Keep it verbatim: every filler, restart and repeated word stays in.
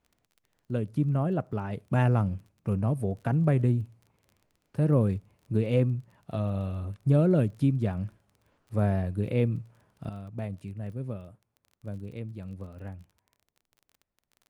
Lời chim nói lặp lại ba lần, rồi nó vỗ cánh bay đi. Thế rồi người em uh, nhớ lời chim dặn, và người em uh, bàn chuyện này với vợ, và người em dặn vợ rằng: